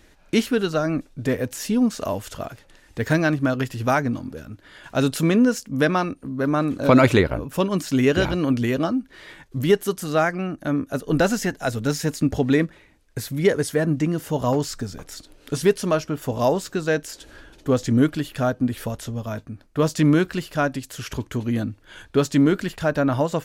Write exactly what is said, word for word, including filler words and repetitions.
Ich würde sagen, der Erziehungsauftrag, der kann gar nicht mehr richtig wahrgenommen werden. Also zumindest, wenn man... wenn man Von äh, euch Lehrern. Von uns Lehrerinnen ja. und Lehrern wird sozusagen, ähm, also und das ist jetzt, also das ist jetzt ein Problem, es, wir, es werden Dinge vorausgesetzt. Es wird zum Beispiel vorausgesetzt, du hast die Möglichkeiten, dich vorzubereiten. Du hast die Möglichkeit, dich zu strukturieren. Du hast die Möglichkeit, deine Hausaufgaben